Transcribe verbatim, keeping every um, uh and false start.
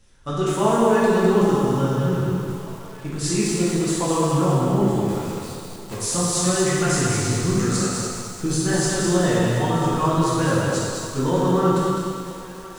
And that far away to the north of the London, he perceived that he was following no mortal trails, but some strange messengers of Udrasat, whose nest had lain in one of the goddess beds below the mountain.